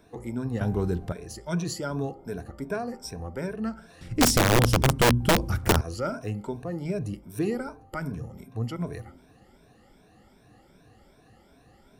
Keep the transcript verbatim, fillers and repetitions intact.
in ogni angolo del paese. Oggi siamo nella capitale, siamo a Berna e siamo soprattutto a casa e in compagnia di Vera Pagnoni. Buongiorno Vera.